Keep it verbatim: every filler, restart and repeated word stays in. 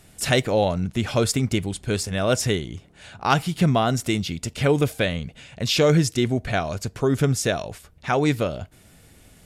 take on the hosting devil's personality. Archie commands Denji to kill the Fiend and show his devil power to prove himself. However,